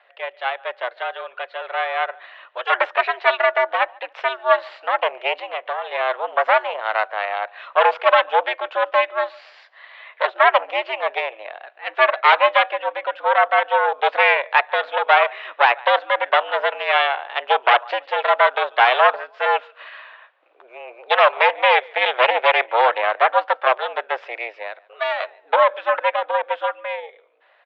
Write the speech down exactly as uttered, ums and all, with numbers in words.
के चाय पे चर्चा जो उनका चल रहा है यार, वो जो डिस्कशन चल रहा था that itself was not engaging at all यार, वो मजा नहीं आ रहा था यार। और उसके बाद जो भी कुछ होता है it was it was not engaging again यार। एंड फिर आगे जाके जो भी कुछ हो रहा था, जो दूसरे एक्टर्स लोग आए, वो एक्टर्स में भी दम नजर नहीं आया। एंड जो बातचीत चल रहा था, दोस dialogues itself you know made me feel very very bored यार। that was the problem with the series यार। मैं दो एपिसोड देखा, दो एपिसोड में